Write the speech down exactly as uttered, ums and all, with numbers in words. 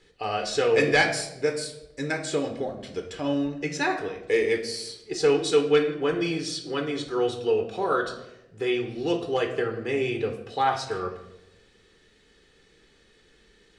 Uh, so and that's that's and that's so important to the tone. Exactly. It's so so when when these when these girls blow apart, they look like they're made of plaster.